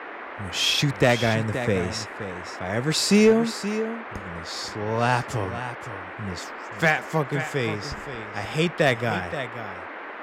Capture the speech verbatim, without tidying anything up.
I'm gonna shoot that guy in the face. If I ever see him, I'm gonna slap him in his fat fucking face. I hate that guy.